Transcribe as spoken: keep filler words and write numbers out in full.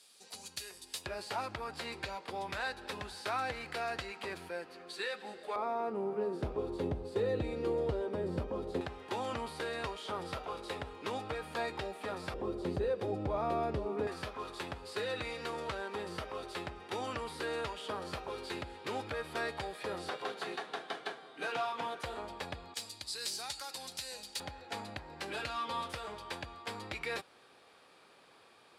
Le sapoti qu'a promet tout ça, il qu'a dit qu'est fait. C'est pourquoi nous les sapoti, c'est lui nous aime sapoti. Pour nous c'est au champ sapoti, nous peut faire confiance sapoti. C'est pourquoi nous les sapoti, c'est lui nous aime sapoti. Pour nous c'est au champ sapoti, nous peut faire confiance sapoti. Le lamentin, c'est ça qu'a compté. Le lamentin, il qu'a